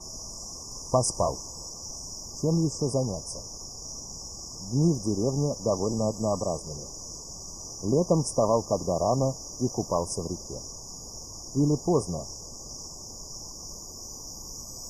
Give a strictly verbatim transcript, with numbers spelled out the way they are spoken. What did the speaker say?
Поспал. Чем еще заняться? Дни в деревне довольно однообразными. Летом вставал когда рано и купался в реке. Или поздно.